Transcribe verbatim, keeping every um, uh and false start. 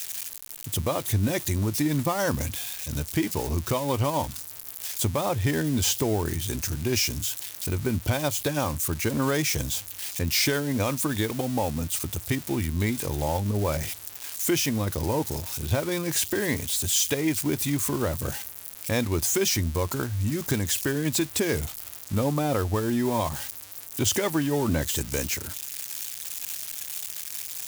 It's about connecting with the environment and the people who call it home. It's about hearing the stories and traditions that have been passed down for generations and sharing unforgettable moments with the people you meet along the way. Fishing like a local is having an experience that stays with you forever. And with Fishing Booker, you can experience it too, no matter where you are. Discover your next adventure.